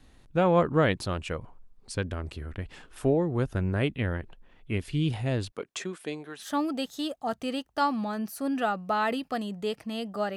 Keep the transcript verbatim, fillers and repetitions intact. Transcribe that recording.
"Thou art right, Sancho," said Don Quixote, "for with a knight-errant, if he has but two fingers..." वर्षौँदेखि अतिरिक्त monsoon र बाढी पनि देख्ने गरेका